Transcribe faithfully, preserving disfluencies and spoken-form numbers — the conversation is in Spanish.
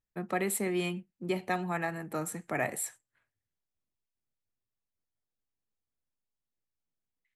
Me parece bien. Ya estamos hablando entonces para eso.